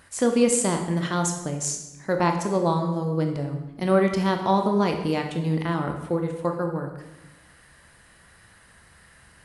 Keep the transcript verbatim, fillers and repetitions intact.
Sylvia sat in the houseplace, her back to the long, low window, in order to have all the light the afternoon hour afforded for her work.